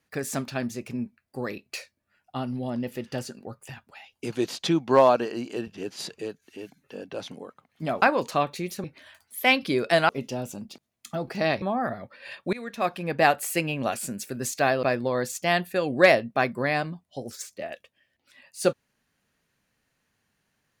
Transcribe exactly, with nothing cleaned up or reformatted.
because sometimes it can grate on one if it doesn't work that way. If it's too broad, it it it's, it, it uh, doesn't work. No, I will talk to you tomorrow. Thank you. And I, it doesn't. Okay. Tomorrow, we were talking about singing lessons for the style by Laura Stanfill, read by Graham Holstead. So